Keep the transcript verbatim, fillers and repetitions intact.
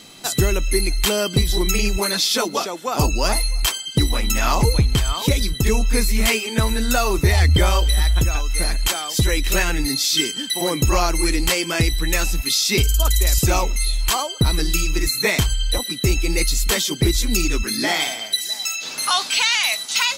This girl up in the club leaves with me when I show up. Oh, what? You ain't know? Yeah, you do, cause you hating on the low. There I go. Straight clowning and shit. Foreign broad with a name I ain't pronouncing for shit. So, I'ma leave it as that. Don't be thinking that you're special, bitch. You need to relax. Okay.